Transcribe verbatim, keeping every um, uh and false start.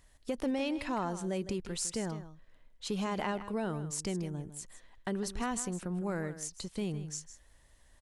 Yet the main cause lay deeper still. She had outgrown stimulants, and was passing from words to things.